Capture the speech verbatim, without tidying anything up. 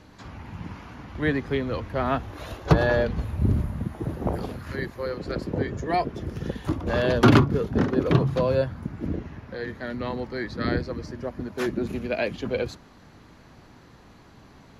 Really clean little car. Um, got some food for you, so that's the boot dropped. Um, built a bit up for you. Uh, your kind of normal boot size. Obviously dropping the boot does give you that extra bit of